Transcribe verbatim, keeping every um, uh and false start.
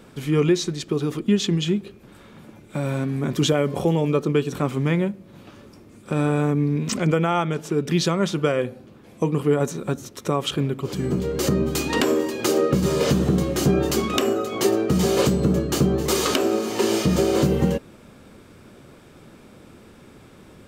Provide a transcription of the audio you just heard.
De violiste die speelt heel veel Ierse muziek. Um, en toen zijn we begonnen om dat een beetje te gaan vermengen. Um, en daarna met uh, drie zangers erbij. Ook nog weer uit, uit totaal verschillende culturen.